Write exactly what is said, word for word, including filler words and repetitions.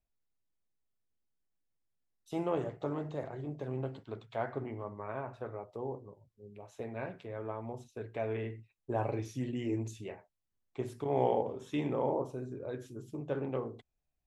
Sí, no, y actualmente hay un término que platicaba con mi mamá hace rato, bueno, en la cena, que hablábamos acerca de la resiliencia, que es como, sí, ¿no? O sea, es, es- es un término